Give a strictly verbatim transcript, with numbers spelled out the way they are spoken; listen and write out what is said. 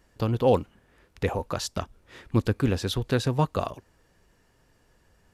nyt on tehokasta, mutta kyllä se suhteellisen vakaa on.